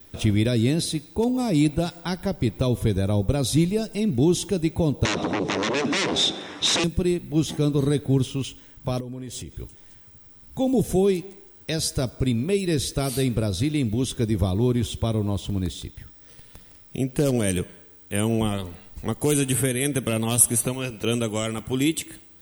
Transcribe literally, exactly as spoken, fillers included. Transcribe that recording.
Itiraiense com a ida à capital federal Brasília em busca de contato com parlamentares, sempre buscando recursos para o município. Como foi esta primeira estada em Brasília em busca de valores para o nosso município? Então, Hélio, é uma, uma coisa diferente para nós que estamos entrando agora na política.